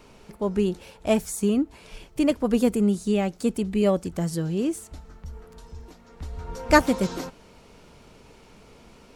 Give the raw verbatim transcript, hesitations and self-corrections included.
εκπομπή ΕΦΣΥΝ, την εκπομπή για την υγεία και την ποιότητα ζωής. Κάθε Τετάρτη.